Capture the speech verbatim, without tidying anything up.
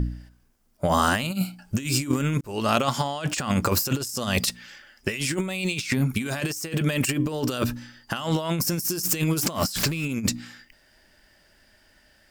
Why? The human pulled out a hard chunk of silicite. There's your main issue. You had a sedimentary buildup. How long since this thing was last cleaned?